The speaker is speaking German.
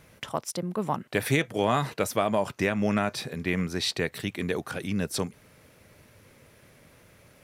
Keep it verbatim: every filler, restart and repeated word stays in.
trotzdem gewonnen. Der Februar, das war aber auch der Monat, in dem sich der Krieg in der Ukraine zum